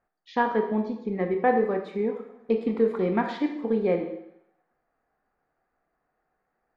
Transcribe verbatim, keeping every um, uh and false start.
Charles répondit qu'il n'avait pas de voiture et qu'il devrait marcher pour y aller.